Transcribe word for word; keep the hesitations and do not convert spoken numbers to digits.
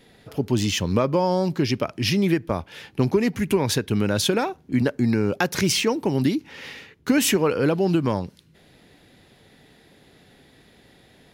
Proposition de ma banque, j'ai pas, je n'y vais pas. Donc on est plutôt dans cette menace-là, une, une attrition, comme on dit, que sur l'abondement.